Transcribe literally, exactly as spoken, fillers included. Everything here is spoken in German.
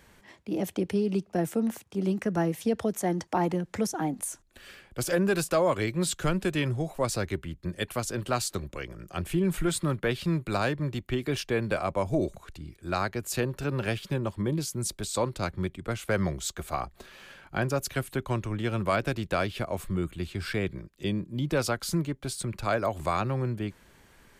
Die F D P liegt bei fünf, die Linke bei vier Prozent, beide plus eins. Das Ende des Dauerregens könnte den Hochwassergebieten etwas Entlastung bringen. An vielen Flüssen und Bächen bleiben die Pegelstände aber hoch. Die Lagezentren rechnen noch mindestens bis Sonntag mit Überschwemmungsgefahr. Einsatzkräfte kontrollieren weiter die Deiche auf mögliche Schäden. In Niedersachsen gibt es zum Teil auch Warnungen wegen